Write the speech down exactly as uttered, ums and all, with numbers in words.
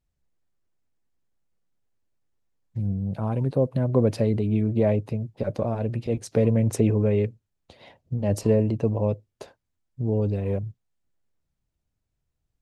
Army तो अपने आप को बचा ही लेगी, क्योंकि आई थिंक या तो आर्मी के एक्सपेरिमेंट से ही होगा ये। नेचुरली तो बहुत वो हो जाएगा।